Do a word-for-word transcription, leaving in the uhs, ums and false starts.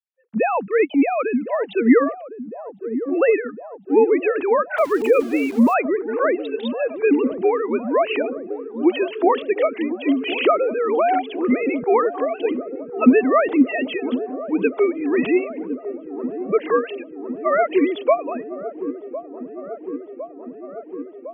Now breaking out in parts of Europe. Later, we'll return to our coverage of the migrant crisis at Finland's border with Russia, which has forced the country to shutter their last remaining border crossing amid rising tensions with the Putin regime. But first, our afternoon spotlight.